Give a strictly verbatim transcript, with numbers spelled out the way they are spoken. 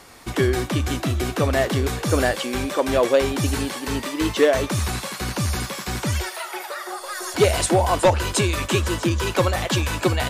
Kiki kiki coming at you, coming at you, coming your way, diggity diggity diggity J. Yes, one, fuck you two, Kiki kiki coming at you, coming at